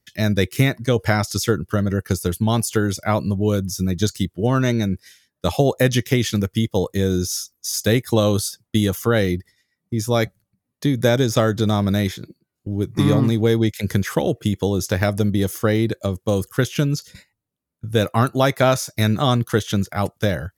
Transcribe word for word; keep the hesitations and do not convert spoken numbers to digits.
and they can't go past a certain perimeter because there's monsters out in the woods, and they just keep warning. And the whole education of the people is stay close, be afraid. He's like, dude, that is our denomination. With the mm. only way we can control people is to have them be afraid of both Christians that aren't like us and non-Christians out there.